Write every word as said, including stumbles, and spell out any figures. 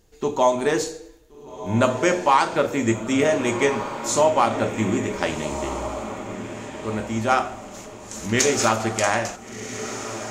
तो कांग्रेस नब्बे पार करती दिखती है लेकिन सौ पार करती हुई दिखाई नहीं देती। तो नतीजा मेरे हिसाब से क्या है,